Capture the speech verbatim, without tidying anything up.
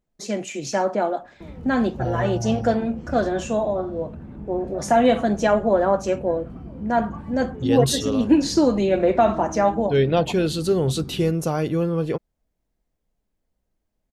线取消掉了。那你本来已经跟客人说，哦，我我我三月份交货，然后结果那那因为这些因素你也没办法交货。对，那确实是这种是天灾，因为